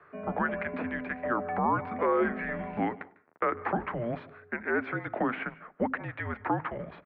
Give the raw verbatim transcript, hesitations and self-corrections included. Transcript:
We're going to continue taking our bird's eye view look at Pro Tools and answering the question, what can you do with Pro Tools?